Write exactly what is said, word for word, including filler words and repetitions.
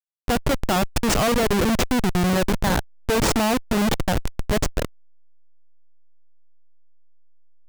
Microsoft is already intriguing what we have. Go small, change